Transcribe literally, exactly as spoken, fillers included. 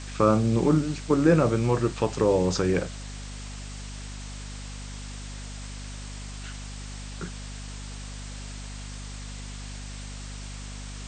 فنقول كلنا بنمر بفترة سيئة.